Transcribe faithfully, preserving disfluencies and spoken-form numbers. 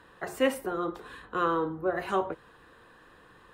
our system um, where help